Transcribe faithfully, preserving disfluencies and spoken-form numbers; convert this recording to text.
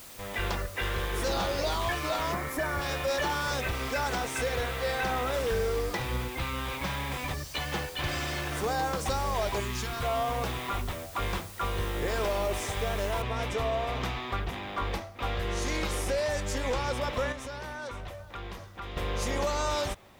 It's a long, long time, but I'm gonna sit in there with you. Swear I saw the shadow. It was standing at my door. She said she was my princess. She was